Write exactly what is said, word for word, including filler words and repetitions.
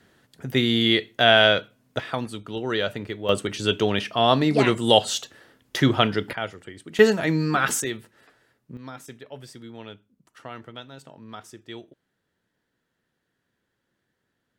the uh, the Hounds of Glory, I think it was, which is a Dornish army, yes. would have lost two hundred casualties, which isn't a massive, massive deal. Obviously, we want to try and prevent that. It's not a massive deal.